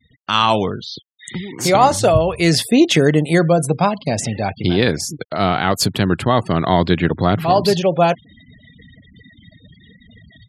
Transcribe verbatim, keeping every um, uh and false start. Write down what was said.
hours. He so, also is featured in Earbuds, the podcasting documentary. He is. Uh, out September twelfth on all digital platforms. All digital platforms.